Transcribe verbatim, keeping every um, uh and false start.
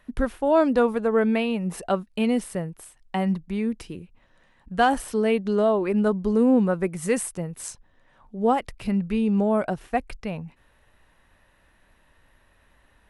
performed over the remains of innocence and beauty, thus laid low in the bloom of existence. What can be more affecting?